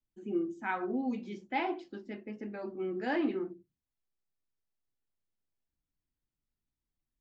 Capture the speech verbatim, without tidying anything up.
assim, saúde, estético? Você percebeu algum ganho?